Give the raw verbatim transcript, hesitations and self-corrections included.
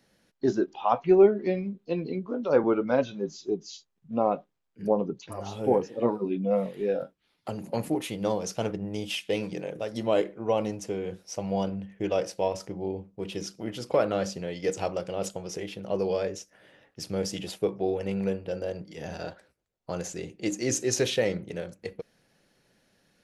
Is it popular in in England? I would imagine it's it's not one of the top No, sports. I don't really know. Yeah. un unfortunately not. It's kind of a niche thing, you know. Like you might run into someone who likes basketball, which is which is quite nice, you know. You get to have like a nice conversation. Otherwise, it's mostly just football in England, and then yeah, honestly, it's it's it's a shame, you know. If